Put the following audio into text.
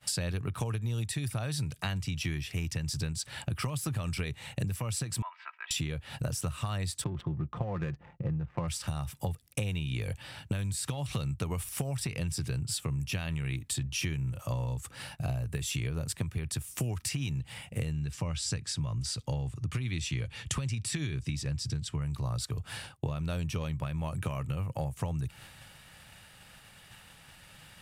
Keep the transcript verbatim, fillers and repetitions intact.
said it recorded nearly two thousand anti-Jewish hate incidents across the country in the first six months of this year. That's the highest total recorded in the first half of any year. Now, in Scotland, there were forty incidents from January to June of uh, this year. That's compared to fourteen in the first six months of the previous year. twenty-two of these incidents were in Glasgow. Well, I'm now joined by Mark Gardner from the